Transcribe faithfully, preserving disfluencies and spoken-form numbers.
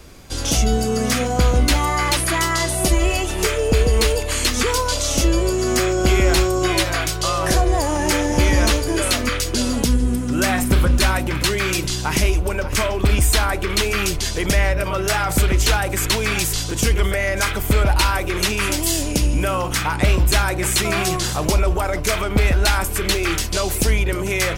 I hate when the police eyeing me. They mad I'm alive, so they try to squeeze the trigger, man. I can feel the iron heat. No, I ain't dying, see. I wonder why the government lies to me. No freedom here,